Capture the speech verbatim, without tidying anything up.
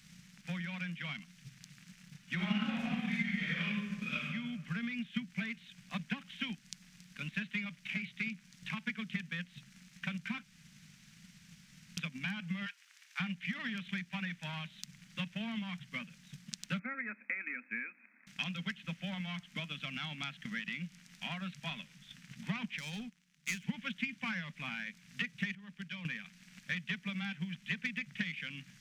for your enjoyment. You are now the few brimming soup plates of duck soup, consisting of tasty, topical tidbits, concocted of mad mirth and furiously funny farce, the Four Marx Brothers. The various aliases under which the Four Marx Brothers are now masquerading are as follows. Groucho is Rufus T. Firefly, dictator of Fredonia, a diplomat whose dippy dictation